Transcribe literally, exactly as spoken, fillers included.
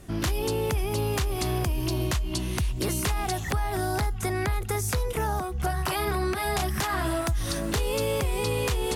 Y ese recuerdo de tenerte sin ropa que no me deja dormir.